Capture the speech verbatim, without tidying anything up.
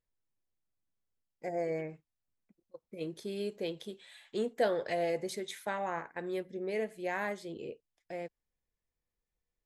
É, tem que, tem que. Então, é, deixa eu te falar, a minha primeira viagem.